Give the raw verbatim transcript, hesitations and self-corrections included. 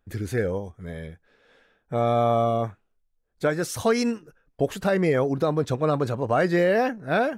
들으세요. 네. 아, 자, 이제 서인 복수 타임이에요. 우리도 한번 정권 한번 잡아봐야지. 에?